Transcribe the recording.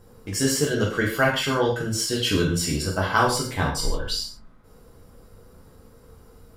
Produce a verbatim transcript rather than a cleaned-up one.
existed in the prefectural constituencies of the House of Councillors.